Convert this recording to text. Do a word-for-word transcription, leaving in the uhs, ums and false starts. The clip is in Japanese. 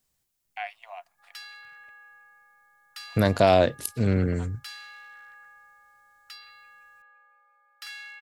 あ、いいわ、と思って。なんか、うん。